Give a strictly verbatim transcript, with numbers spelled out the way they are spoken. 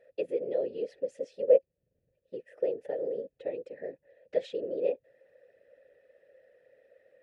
Is it no use, Missus Hewitt?" he exclaimed suddenly, turning to her. "Does she mean it?"